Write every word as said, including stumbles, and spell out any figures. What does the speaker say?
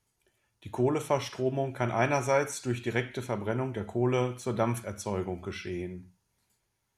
Die Kohleverstromung kann einerseits durch direkte Verbrennung der Kohle zur Dampferzeugung geschehen.